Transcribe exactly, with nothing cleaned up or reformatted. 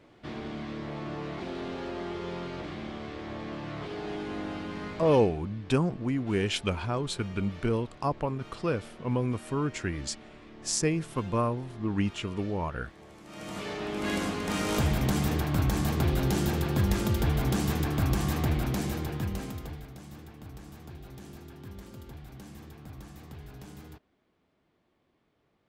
Oh, don't we wish the house had been built up on the cliff among the fir trees, safe above the reach of the water.